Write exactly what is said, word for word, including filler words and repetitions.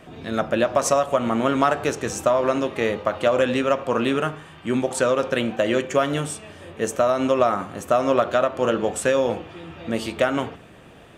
En la pelea pasada, Juan Manuel Márquez, que se estaba hablando que Pacquiao era libra por libra, y un boxeador de treinta y ocho años está dando la, está dando la cara por el boxeo mexicano.